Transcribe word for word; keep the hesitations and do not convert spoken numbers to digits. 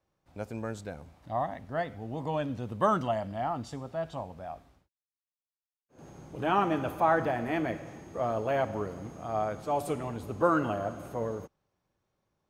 Nothing burns down. All right, great. Well, we'll go into the burn lab now and see what that's all about. Well, now I'm in the fire dynamic uh, lab room. Uh, it's also known as the burn lab for